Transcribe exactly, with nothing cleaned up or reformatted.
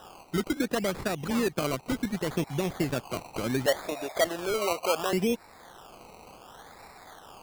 L'équipe de Tabasca brillait par la précipitation dans ses attaques. Les assauts de Kalumé ou encore Mandé